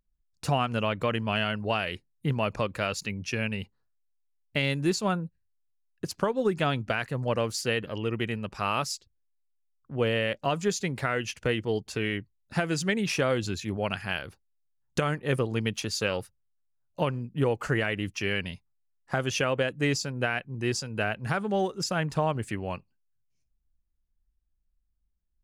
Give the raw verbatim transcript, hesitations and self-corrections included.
time that I got in my own way in my podcasting journey. And this one, it's probably going back on what I've said a little bit in the past, where I've just encouraged people to have as many shows as you want to have. Don't ever limit yourself on your creative journey. Have a show about this and that and this and that, and have them all at the same time if you want.